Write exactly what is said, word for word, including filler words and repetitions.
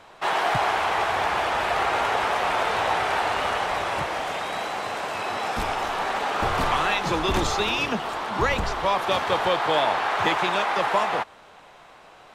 Finds a little seam. Breaks, coughed up the football. Picking up the fumble.